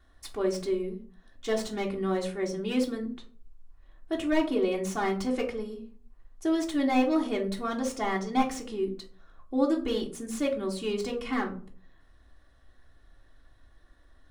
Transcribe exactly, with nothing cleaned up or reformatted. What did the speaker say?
boys do, just to make a noise for his amusement, but regularly and scientifically, so as to enable him to understand and execute all the beats and signals used in camp,